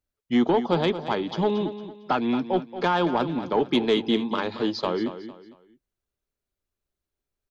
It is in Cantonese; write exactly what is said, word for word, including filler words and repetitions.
如果佢喺葵涌鄧屋街搵唔到便利店買汽水